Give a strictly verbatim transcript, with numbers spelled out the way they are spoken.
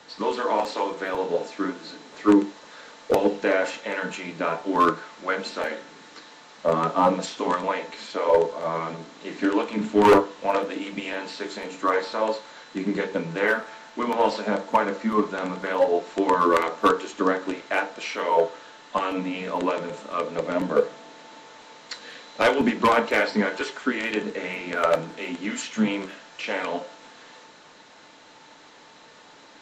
So those are also available through through volt dash energy dot org website uh, on the store link. So um, if you're looking for one of the E B N six inch dry cells, you can get them there. We will also have quite a few of them available for uh, purchase directly at the show on the eleventh of November. I will be broadcasting. I've just created a, um, a Ustream channel